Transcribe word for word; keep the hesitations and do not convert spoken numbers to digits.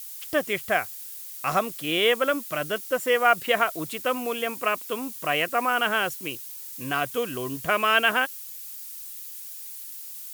तिष्ठ तिष्ठ, अहं केवलं प्रदत्तसेवाभ्यः उचितं मूल्यं प्राप्तुं प्रयतमानः अस्मि, न तु लुण्ठमानः।